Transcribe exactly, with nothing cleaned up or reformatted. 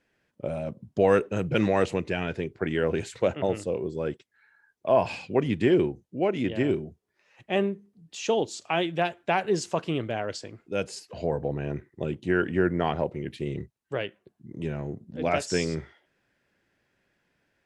uh, Bor- uh, Ben Morris went down, I think, pretty early as well. Mm-hmm. So it was like, oh, what do you do? What do you yeah. do? And Schultz, I that that is fucking embarrassing. That's horrible, man. Like you're you're not helping your team, right? You know, lasting. That's...